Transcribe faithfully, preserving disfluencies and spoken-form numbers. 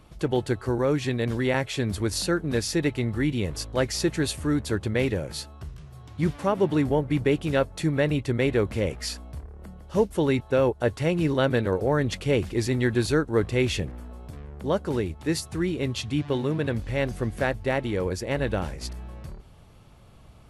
susceptible to corrosion and reactions with certain acidic ingredients, like citrus fruits or tomatoes. You probably won't be baking up too many tomato cakes. Hopefully, though, a tangy lemon or orange cake is in your dessert rotation. Luckily, this three inch deep aluminum pan from Fat Daddio is anodized.